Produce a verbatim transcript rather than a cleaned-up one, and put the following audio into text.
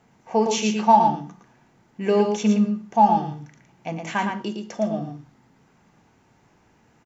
Ho Chee Kong, Low Kim Pong, and Tan I Tong.